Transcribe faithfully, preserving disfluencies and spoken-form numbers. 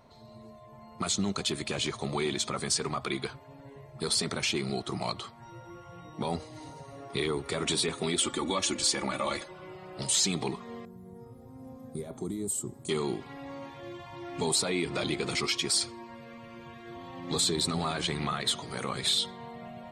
Mas nunca tive que agir como eles para vencer uma briga. Eu sempre achei um outro modo. Bom, eu quero dizer com isso que eu gosto de ser um herói. Um símbolo. E é por isso que eu vou sair da Liga da Justiça. Vocês não agem mais como heróis.